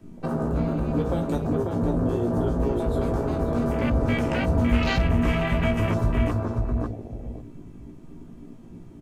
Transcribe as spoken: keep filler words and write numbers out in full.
Mais pas un quatre, mais pas un quatre, mais deux pour ça se fait.